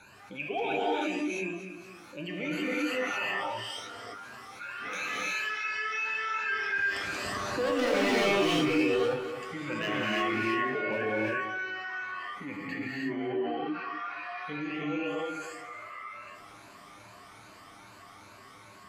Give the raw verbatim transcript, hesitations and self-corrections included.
You go and you reach your house. Come on, even I'm here, you're too short, and you know.